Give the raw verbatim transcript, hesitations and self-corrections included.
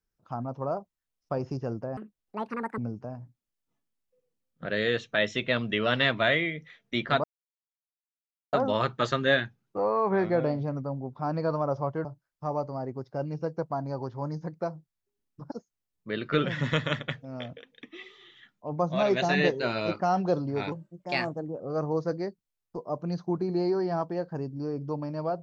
खाना थोड़ा स्पाइसी चलता है, लाइट खाना बहुत कम मिलता है। अरे स्पाइसी के हम दीवाने हैं भाई, तीखा तो बस, बहुत पसंद है। तो फिर क्या हाँ। टेंशन है तुमको, खाने का तुम्हारा सॉर्टेड। हवा तुम्हारी कुछ कर नहीं सकता, पानी का कुछ हो नहीं सकता। बस। बिल्कुल। हाँ। और बस ना, और एक काम वैसे कर, एक अ, काम कर लियो हाँ। तुम, एक क्या? काम और कर लियो अगर हो सके तो अपनी स्कूटी ले आइयो यहाँ पे, या खरीद लियो एक दो महीने बाद।